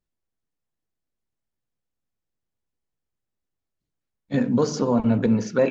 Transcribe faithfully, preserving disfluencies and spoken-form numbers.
بص، هو انا بالنسبه